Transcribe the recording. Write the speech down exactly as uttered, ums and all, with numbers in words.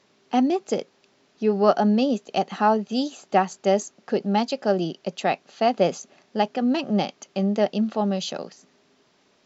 Admit it, you were amazed at how these dusters could magically attract feathers like a magnet in the infomercials.